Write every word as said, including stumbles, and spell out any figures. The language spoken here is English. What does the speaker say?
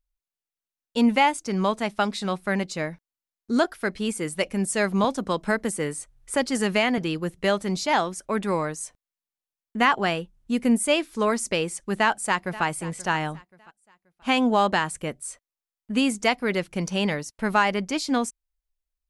Invest in multifunctional furniture. Look for pieces that can serve multiple purposes, such as a vanity with built-in shelves or drawers. That way, you can save floor space without sacrificing style. Hang wall baskets. These decorative containers provide additional